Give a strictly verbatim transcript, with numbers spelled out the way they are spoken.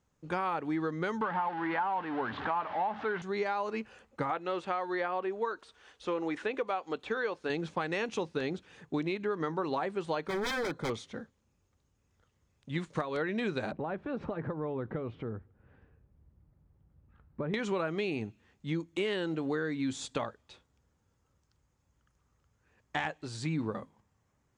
God. We remember how reality works. God authors reality. God knows how reality works. So when we think about material things, financial things, we need to remember life is like a roller coaster. You probably already knew that. Life is like a roller coaster. But here's what I mean. You end where you start. At zero.